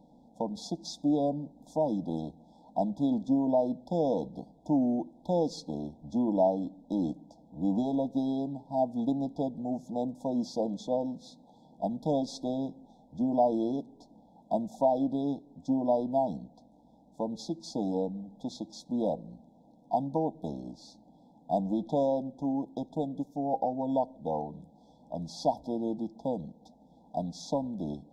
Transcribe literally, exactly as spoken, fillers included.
from six p m Friday until July third to Thursday, July eighth. We will again have limited movement for essentials on Thursday, July eighth, and Friday, July ninth, from six a m to six p m on both days, and return to a twenty-four hour lockdown on Saturday the tenth and Sunday